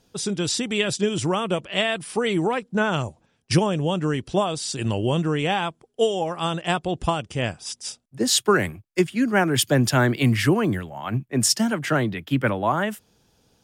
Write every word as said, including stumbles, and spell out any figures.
Listen to C B S News Roundup ad-free right now. Join Wondery Plus in the Wondery app or on Apple Podcasts. This spring, if you'd rather spend time enjoying your lawn instead of trying to keep it alive,